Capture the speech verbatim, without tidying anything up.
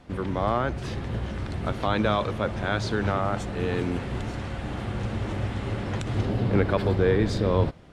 Vermont. I find out if I pass or not in in a couple days, so